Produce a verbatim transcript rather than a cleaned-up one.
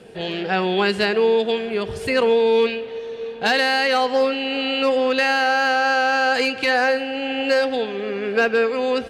هم أو وزنوهم يخسرون ألا يظن أولئك أنهم مبعوثون